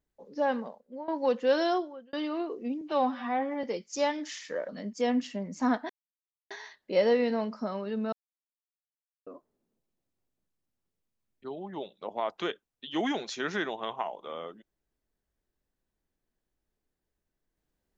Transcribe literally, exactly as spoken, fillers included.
在某我我觉得，我觉得有运动还是得坚持，能坚持。你像别的运动，可能我就没有。游泳的话，对，游泳其实是一种很好的